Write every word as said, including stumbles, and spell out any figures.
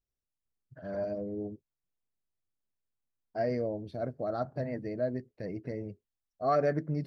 آه ايوه مش عارف، والعاب تانية زي لعبة ايه تاني. اه لعبة نيد